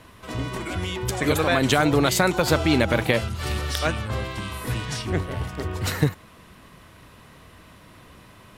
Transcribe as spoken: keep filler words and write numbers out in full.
Secondo sto me... mangiando una santa sapina perché Ma...